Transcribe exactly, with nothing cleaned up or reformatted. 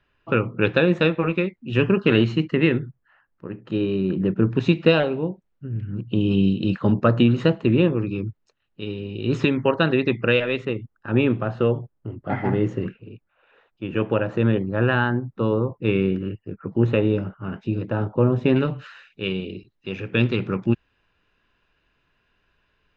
Pero, pero está bien, ¿sabes por qué? Yo creo que la hiciste bien, porque le propusiste algo mm, y, y compatibilizaste bien, porque eh, eso es importante, ¿viste? Pero hay a veces, a mí me pasó un par de Ajá, veces que, que yo por hacerme el galán, todo, eh, le, le propuse ahí a, a la chica que estaban conociendo, eh, de repente le propuse